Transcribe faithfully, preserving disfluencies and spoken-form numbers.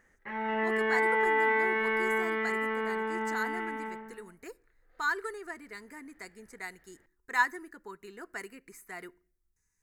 ఒక పరుగు పందెంలో ఒకేసారి పరిగెత్తడానికి చాలా మంది వ్యక్తులు ఉంటే, పాల్గొనేవారి రంగాన్ని తగ్గించడానికి ప్రాథమిక పోటీల్లో పరిగెట్టిస్తారు.